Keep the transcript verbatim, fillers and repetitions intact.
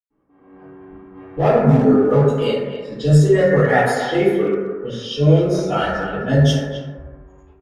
One viewer wrote in, suggesting that perhaps Schaeffer was showing signs of dementia.